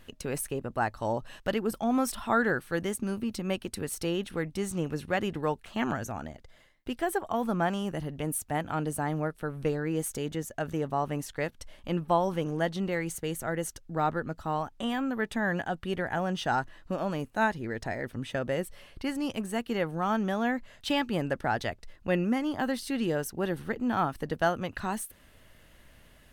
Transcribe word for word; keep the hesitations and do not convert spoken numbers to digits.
to escape a black hole, but it was almost harder for this movie to make it to a stage where Disney was ready to roll cameras on it. Because of all the money that had been spent on design work for various stages of the evolving script, involving legendary space artist Robert McCall and the return of Peter Ellenshaw, who only thought he retired from showbiz, Disney executive Ron Miller championed the project when many other studios would have written off the development costs.